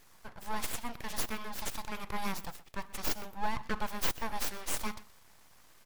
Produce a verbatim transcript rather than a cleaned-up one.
Właściwym korzystaniu ze światłego pojazdów podczas mgły obowiązkowe są światła